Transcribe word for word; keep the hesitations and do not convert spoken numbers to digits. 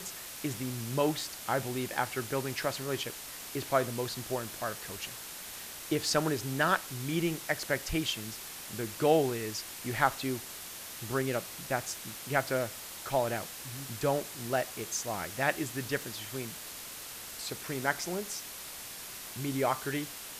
is the most, I believe, after building trust and relationship, is probably the most important part of coaching. If someone is not meeting expectations, the goal is you have to bring it up. That's, you have to call it out. Mm-hmm. Don't let it slide. That is the difference between supreme excellence, mediocrity,